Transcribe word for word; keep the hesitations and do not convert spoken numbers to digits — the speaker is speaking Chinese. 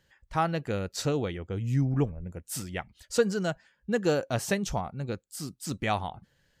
它那个车尾有个 U 弄的那个字样，甚至呢那个呃 Sentra 那个字字标哈，